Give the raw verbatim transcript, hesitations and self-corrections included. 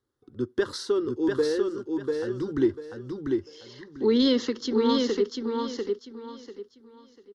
de personnes de obèses, personnes obèses a doublé, a doublé. Oui, effectivement, oui, effectivement, c'est effectivement, c'est effectivement,